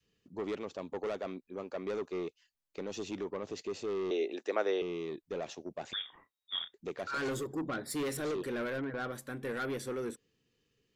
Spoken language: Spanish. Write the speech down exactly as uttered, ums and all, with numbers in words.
gobiernos tampoco lo, ha, lo han cambiado, que, que no sé si lo conoces, que es eh, el tema de, de las ocupaciones de casas. Ah, los ocupan, sí, es algo sí. que la verdad me da bastante rabia solo de